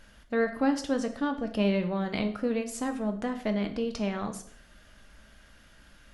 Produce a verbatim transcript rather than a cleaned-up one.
The request was a complicated one, including several definite details.